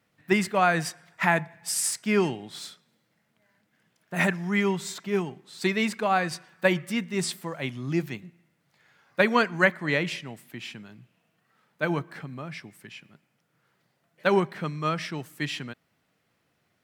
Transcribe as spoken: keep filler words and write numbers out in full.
These guys had skills. They had real skills. See, these guys, they did this for a living. They weren't recreational fishermen. They were commercial fishermen. They were commercial fishermen.